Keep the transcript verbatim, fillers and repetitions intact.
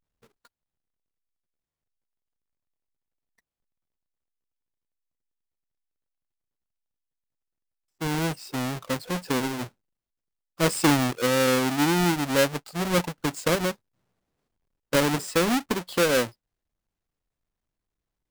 Sim, sim, com certeza. Assim, é, ele leva tudo numa competição, né? Então ele sempre quer